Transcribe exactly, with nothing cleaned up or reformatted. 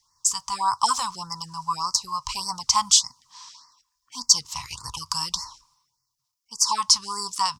that there are other women in the world who will pay him attention. It did very little good. It's hard to believe that